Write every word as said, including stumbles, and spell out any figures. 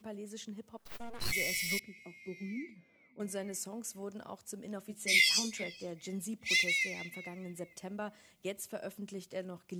nepalesischen Hip-Hop-Szene. Also er ist wirklich auch berühmt. Und seine Songs wurden auch zum inoffiziellen Soundtrack der Gen Z-Proteste am vergangenen September. Jetzt veröffentlicht er noch